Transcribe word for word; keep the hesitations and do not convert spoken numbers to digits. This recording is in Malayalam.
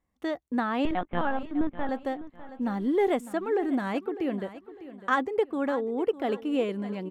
നായനൊക്കെ വളർത്തുന്ന സ്ഥലത്ത് നല്ല രസമുള്ളൊരു നായ്ക്കുട്ടിയുണ്ട്. അതിന്റെ കൂടെ ഓടിക്കളിക്കുകയായിരുന്നു ഞങ്ങൾ.